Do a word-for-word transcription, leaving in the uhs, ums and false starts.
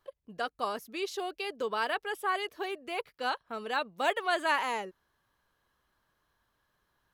द Cosby show केँ दोबारा प्रसारित होइत देखि कऽ हमरा बड्ड मजा आयल।